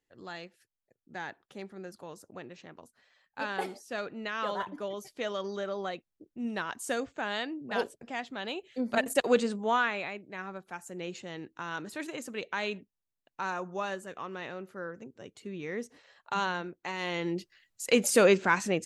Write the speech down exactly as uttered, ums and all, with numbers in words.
life that came from those goals went into shambles. Um, so now like, goals feel a little like not so fun, not right. so cash money, mm-hmm. but so, which is why I now have a fascination, um, especially as somebody I uh, was like on my own for I think like two years. Um, and it's so it fascinates